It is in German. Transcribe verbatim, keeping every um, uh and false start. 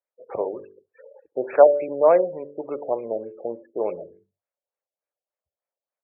Code beschreibt die neu hinzugekommenen Funktionen.